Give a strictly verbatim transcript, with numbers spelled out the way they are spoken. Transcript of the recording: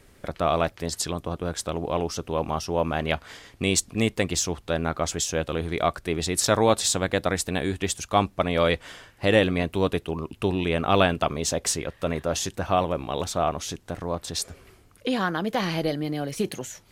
alettiin sitten silloin tuhatyhdeksänsataaluvun alussa tuomaan Suomeen, ja niist, niidenkin suhteen nämä kasvissyöjät oli hyvin aktiivisia. Itse asiassa Ruotsissa vegetaristinen yhdistys kampanjoi hedelmien tuotitullien alentamiseksi, jotta niitä olisi sitten halvemmalla saanut sitten Ruotsista. Ihanaa. Mitähän hedelmiä ne oli? Sitrus?